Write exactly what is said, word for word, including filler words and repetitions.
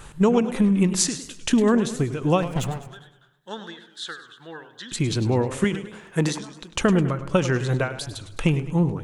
No one can insist too earnestly that life is only serves moral duties and moral freedom, and is not determined by pleasures and absence of pain only.